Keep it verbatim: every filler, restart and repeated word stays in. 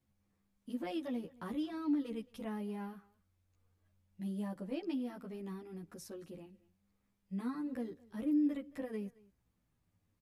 இவைகளை அறியாமல் இருக்கிறாயா? மெய்யாகவே மெய்யாகவே நான் உனக்கு சொல்கிறேன், நாங்கள் அறிந்திருக்கிறதை